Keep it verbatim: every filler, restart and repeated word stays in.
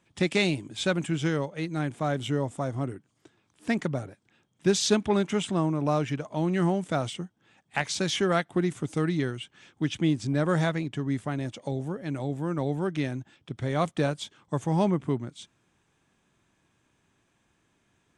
Take AIM, seven two zero, eight nine five, zero five zero zero. Think about it. This simple interest loan allows you to own your home faster, access your equity for thirty years, which means never having to refinance over and over and over again to pay off debts or for home improvements.